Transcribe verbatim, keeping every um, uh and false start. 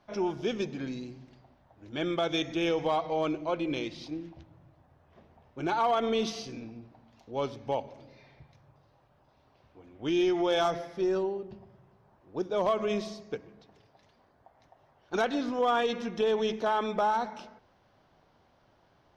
to vividly remember the day of our own ordination, when our mission was born, when we were filled with the Holy Spirit. And that is why today we come back